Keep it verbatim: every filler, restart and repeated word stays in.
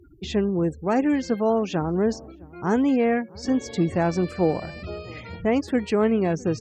with writers of all genres on the air since two thousand four. Thanks for joining us this